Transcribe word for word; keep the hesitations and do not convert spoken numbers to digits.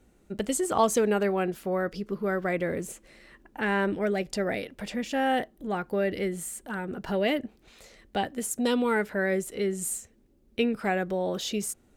But this is also another one for people who are writers um, or like to write. Patricia Lockwood is um, a poet, but this memoir of hers is incredible. She's